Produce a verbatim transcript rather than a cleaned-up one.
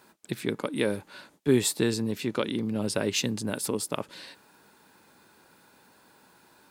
if you've got your boosters and if you've got your immunisations and that sort of stuff.